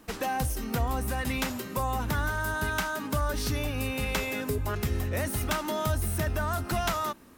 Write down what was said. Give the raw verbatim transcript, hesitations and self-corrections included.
دست نازنین با هم باشیم، اسممو صدا کن.